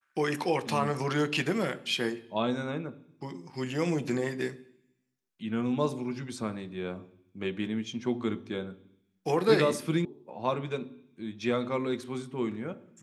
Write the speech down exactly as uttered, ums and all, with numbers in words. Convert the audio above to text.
O ilk ortağını İn- vuruyor ki değil mi? Şey, Aynen aynen. bu Julio muydu neydi? İnanılmaz vurucu bir sahneydi ya. Ve benim için çok garipti yani. Ve Orada Gus Fring harbiden e, Giancarlo Esposito oynuyor.